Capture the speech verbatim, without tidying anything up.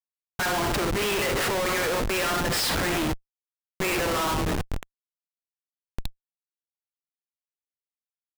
I want to read it for you. It will be on the screen. Read along.